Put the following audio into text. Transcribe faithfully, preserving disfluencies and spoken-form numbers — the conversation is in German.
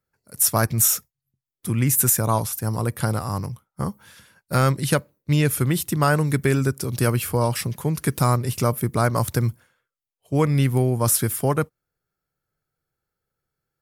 Zweitens, du liest es ja raus, die haben alle keine Ahnung. Ja? Ähm, ich habe mir für mich die Meinung gebildet und die habe ich vorher auch schon kundgetan. Ich glaube, wir bleiben auf dem hohen Niveau, was wir vor der